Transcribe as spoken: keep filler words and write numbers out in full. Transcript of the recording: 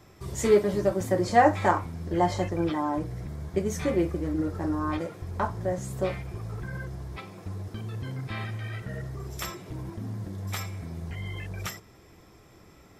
Se vi è piaciuta questa ricetta lasciate un like ed iscrivetevi al mio canale. A presto!